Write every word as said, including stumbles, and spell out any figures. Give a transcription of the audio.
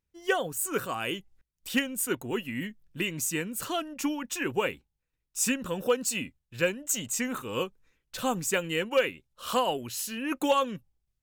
耀四海，天赐国语，领衔餐桌至味，亲朋欢聚，人际亲和，畅享年味好时光。